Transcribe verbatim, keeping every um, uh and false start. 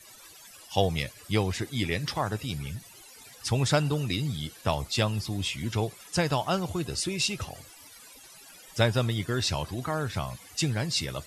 后面又是一连串的地名，从山东临沂到江苏徐州，再到安徽的睢溪口，在这么一根小竹竿上竟然写了